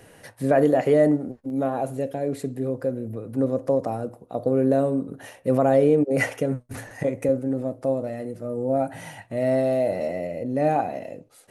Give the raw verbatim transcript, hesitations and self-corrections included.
في بعض الأحيان مع أصدقائي أشبهك ب- بابن بطوطة. أقول لهم إبراهيم كم- كابن بطوطة، يعني فهو آه، لا